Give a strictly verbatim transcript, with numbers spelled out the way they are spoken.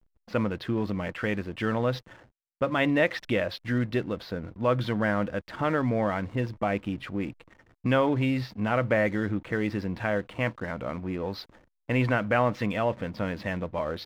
some of the tools of my trade as a journalist. But my next guest, Drew Ditlevson, lugs around a ton or more on his bike each week. No, he's not a bagger who carries his entire campground on wheels, and he's not balancing elephants on his handlebars.